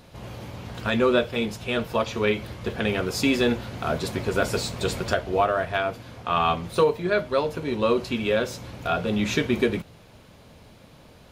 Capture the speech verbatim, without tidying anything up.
I know that things can fluctuate depending on the season, uh, just because that's just, just the type of water I have. Um, so if you have relatively low T D S, uh, then you should be good to go.